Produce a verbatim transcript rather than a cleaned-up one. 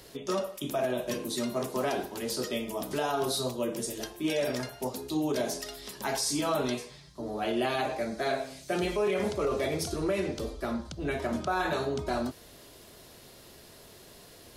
Y para la percusión corporal, por eso tengo aplausos, golpes en las piernas, posturas, acciones como bailar, cantar. También podríamos colocar instrumentos, una campana, un tambor.